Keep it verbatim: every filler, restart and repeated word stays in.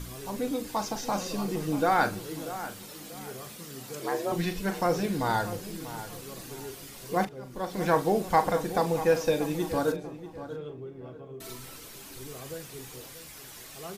Talvez eu faça assassino divindade, mas meu objetivo é fazer mago. Eu acho que no próximo já vou upar para tentar manter a série de vitórias.